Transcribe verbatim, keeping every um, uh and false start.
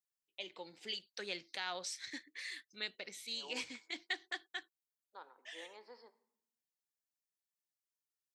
el conflicto y el caos me persigue. No, no, yo en ese sentido.